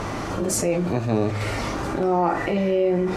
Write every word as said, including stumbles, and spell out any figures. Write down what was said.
the same. Uh-huh. No, e